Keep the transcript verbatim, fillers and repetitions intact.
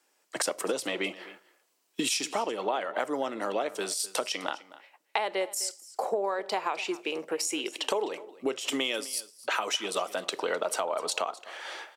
except for this maybe, she's probably a liar. Everyone in her life is touching that. And it's core to how she's being perceived. Totally, which to me is how she is authentically, or that's how I was taught.